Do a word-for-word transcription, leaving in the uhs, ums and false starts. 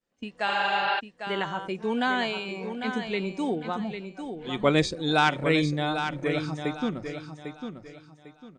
de las aceitunas en, en su plenitud, vamos. ¿Y cuál es la reina de las aceitunas?